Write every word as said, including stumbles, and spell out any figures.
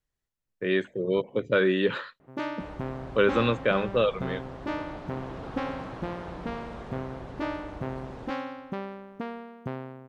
Sí, estuvo pesadillo. Por eso nos quedamos a dormir.